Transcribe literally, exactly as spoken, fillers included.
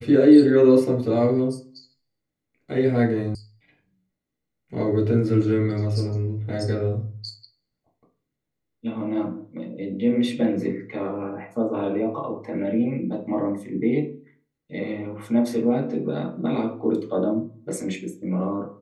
في أي رياضة أصلا بتلعبها؟ أي حاجة يعني، أو بتنزل جيم مثلا حاجة كده؟ لا أنا الجيم مش بنزل كحفاظ على اللياقة أو تمارين، بتمرن في البيت. آه، وفي نفس الوقت ب- بلعب كرة قدم بس مش باستمرار.